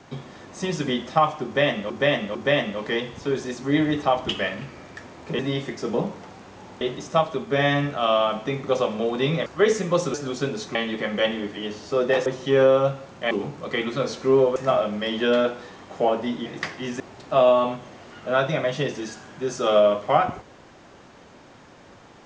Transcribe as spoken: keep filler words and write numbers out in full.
seems to be tough to bend or bend or bend. Okay, so it's, it's really, really tough to bend. Okay, easily fixable. It's tough to bend, uh, I think because of molding. And very simple to loosen the screw and you can bend it with ease. So that's here and okay, loosen the screw. It's not a major quality issue. Um, another thing I mentioned is this this uh, part.